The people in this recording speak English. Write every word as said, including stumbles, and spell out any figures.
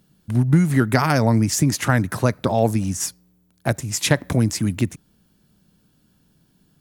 move your guy along these things, trying to collect all these at these checkpoints. You would get the